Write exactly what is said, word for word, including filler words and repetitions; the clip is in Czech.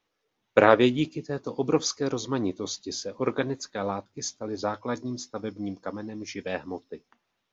Právě díky této obrovské rozmanitosti se organické látky staly základním stavebním kamenem živé hmoty.